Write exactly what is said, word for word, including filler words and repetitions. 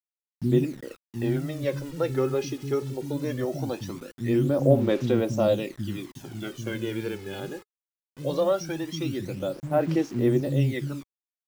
Benim evimin yakınında Gölbaşı İlköğretim Okulu diye bir okul açıldı. Evime on metre vesaire gibi söyleyebilirim yani. O zaman şöyle bir şey getirdiler. Herkes evine en yakın